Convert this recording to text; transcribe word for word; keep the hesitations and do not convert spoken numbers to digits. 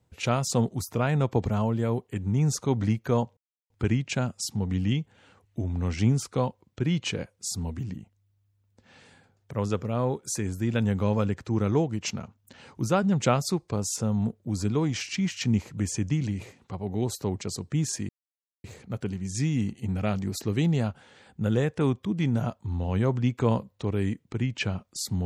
časom vztrajno popravljal edninsko obliko priča smo bili, v množinsko priče smo bili. Pravzaprav se je zdela njegova lektura logična. V zadnjem času pa sem v zelo izčiščenih besedilih, pa pogosto v časopisih, na televiziji in Radiu Slovenija, naletel tudi na mojo obliko, torej priča smo